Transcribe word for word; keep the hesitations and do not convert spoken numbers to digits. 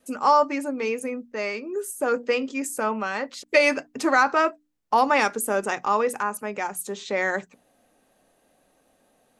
and all these amazing things. So thank you so much. Faith, to wrap up all my episodes, I always ask my guests to share